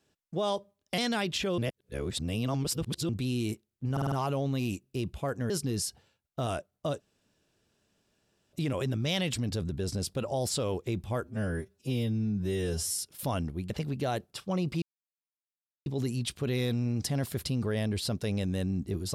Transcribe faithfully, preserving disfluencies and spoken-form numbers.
Well, and I chose to be not only a partner in business, uh, uh, you know, in the management of the business, but also a partner in this fund. We I think we got twenty people that each put in ten or fifteen grand or something, and then it was